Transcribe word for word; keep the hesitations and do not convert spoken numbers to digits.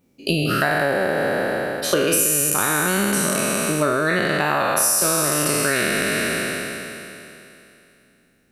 incredible place environment to learn about so many different